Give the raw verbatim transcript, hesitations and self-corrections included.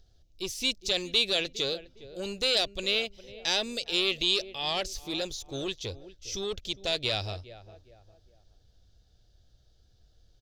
इसी चंडीगढ़ च उं'दे अपने M A D arts film school च शूट कीता गेआ हा।